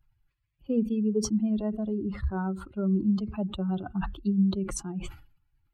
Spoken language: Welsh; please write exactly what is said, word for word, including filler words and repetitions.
Heddi fydd y tymheredd ar ei uchaf rhwng un deg pedwar ac un deg saith.